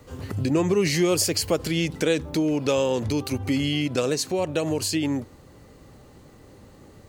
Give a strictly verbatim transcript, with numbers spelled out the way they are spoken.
De nombreux joueurs s'expatrient très tôt dans d'autres pays dans l'espoir d'amorcer une